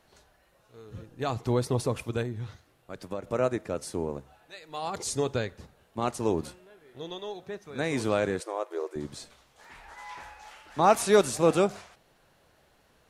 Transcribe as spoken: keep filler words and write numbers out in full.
Jā, to es nosaukšu pa deju. Vai tu vari parādīt kādu soli? Nē, Mārcis noteikti. Mārcis, lūdzu. Nu, nu, nu, piecvalies. Neizvairies no atbildības. Mārcis Jodzis, lūdzu.